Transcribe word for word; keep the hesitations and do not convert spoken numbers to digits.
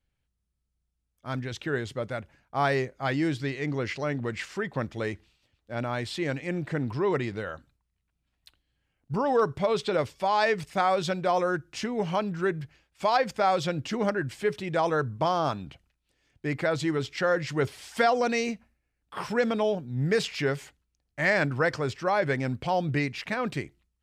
I'm just curious about that. I, I use the English language frequently, and I see an incongruity there. Brewer posted a five thousand two hundred fifty dollars bond because he was charged with felony criminal mischief and reckless driving in Palm Beach County.